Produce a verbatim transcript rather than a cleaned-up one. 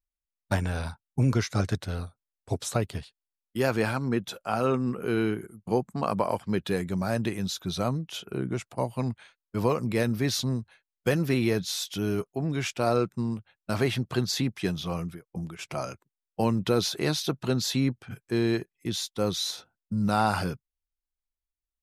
Eine umgestaltete Propsteikirche. Ja, wir haben mit allen äh, Gruppen, aber auch mit der Gemeinde insgesamt äh, gesprochen. Wir wollten gern wissen, wenn wir jetzt äh, umgestalten, nach welchen Prinzipien sollen wir umgestalten? Und das erste Prinzip äh, ist das Nahe.